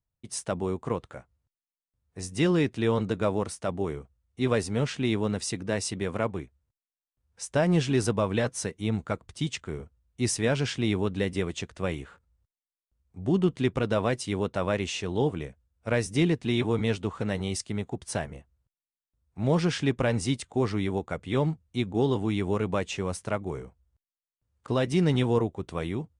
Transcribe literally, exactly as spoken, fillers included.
с тобою кротко? Сделает ли он договор с тобою, и возьмешь ли его навсегда себе в рабы? Станешь ли забавляться им, как птичкою, и свяжешь ли его для девочек твоих? Будут ли продавать его товарищи ловли, разделят ли его между хананейскими купцами? Можешь ли пронзить кожу его копьем и голову его рыбачьего острогою? Клади на него руку твою,